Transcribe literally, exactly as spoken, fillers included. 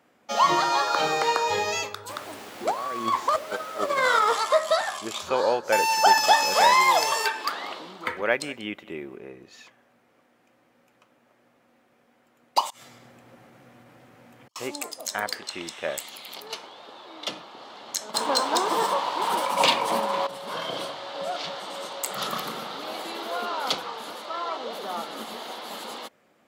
You're so old that it's ridiculous. Okay. What I need you to do is take aptitude test.